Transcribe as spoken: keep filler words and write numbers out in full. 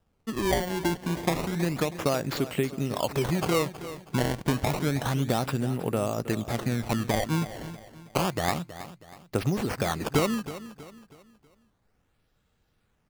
ohne durch die passenden Jobseiten zu klicken, auf der Suche nach den passenden Kandidatinnen oder den passenden Kandidaten. Aber das muss es gar nicht, denn